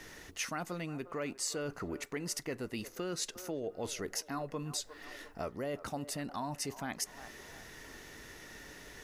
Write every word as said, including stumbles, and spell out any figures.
Travelling the Great Circle, which brings together the first four Osrix albums, uh, rare content, artifacts.